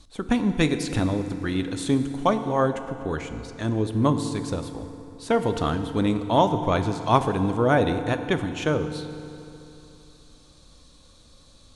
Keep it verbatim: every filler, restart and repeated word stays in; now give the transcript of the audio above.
Sir Peyton Pigott's kennel of the breed assumed quite large proportions and was most successful, several times winning all the prizes offered in the variety at different shows.